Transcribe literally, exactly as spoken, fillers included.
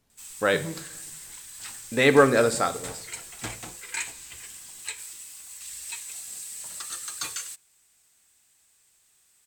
right? Mm-hmm. Neighbor on the other side of us.